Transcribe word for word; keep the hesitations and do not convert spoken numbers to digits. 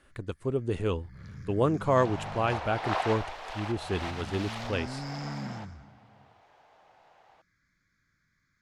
At the foot of the hill, the one car which plies back and forth through the city was in its place.